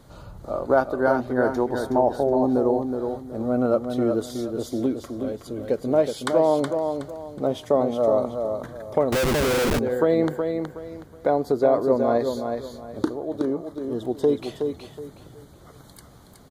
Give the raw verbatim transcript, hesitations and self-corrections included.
Uh, wrapped it around here, I drilled a small hole in the middle and run it up to this this loop. Right, so we've got the nice strong, nice strong uh, point of lever in the frame. Bounces out real nice. And so what we'll do is we'll take